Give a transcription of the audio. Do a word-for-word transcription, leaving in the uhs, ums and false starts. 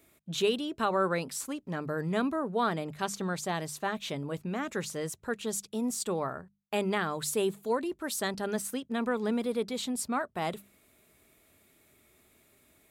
J D Power ranks Sleep Number number one in customer satisfaction with mattresses purchased in-store. And now, save forty percent on the Sleep Number Limited Edition Smart Bed.